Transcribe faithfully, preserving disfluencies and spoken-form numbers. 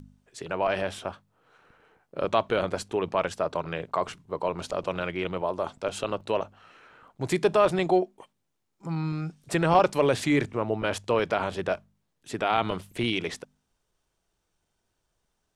siinä vaiheessa. Tappiohan tästä tuli parista tonnia, kaksisataa kolmesataa tonnia ainakin ilmivalta, taisi sanoa tuolla. Mutta sitten taas niin kuin, mm, sinne Hartwallille siirtymä mun mielestä toi tähän sitä, sitä M M-fiilistä.